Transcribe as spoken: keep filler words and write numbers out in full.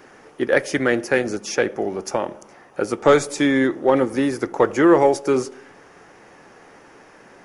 it actually maintains its shape all the time. As opposed to one of these, the Quadura holsters,